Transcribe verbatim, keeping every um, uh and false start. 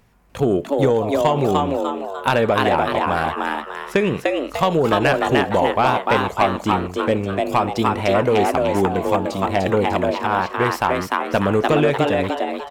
ถูกโยนข้อมูลอะไรบางอย่างออกมาซึ่งข้อมูลนั้นน่ะถูกบอกว่าเป็นความจริงเป็นความจริงแท้โดยสมบูรณ์เป็นความจริงแท้โดยธรรมชาติด้วยซ้ำแต่มนุษย์ก็เลือกที่จะ